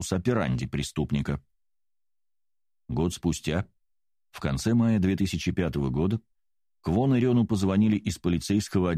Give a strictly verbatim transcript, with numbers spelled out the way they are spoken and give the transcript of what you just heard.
модус операнди преступника. Год спустя, в конце мая две тысячи пятого года, Квон и Рёну позвонили из полицейского